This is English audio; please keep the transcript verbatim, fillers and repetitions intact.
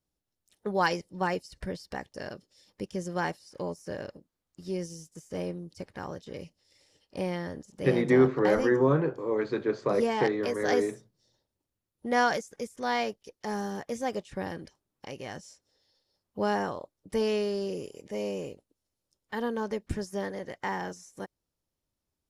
wife, wife's perspective, because wife also uses the same technology. And they Can you do it for I everyone, think, or is it just like, yeah, say you're it's, married? It's, no, it's it's like uh, it's like a trend, I guess. Well, they they, I don't know, they present it as like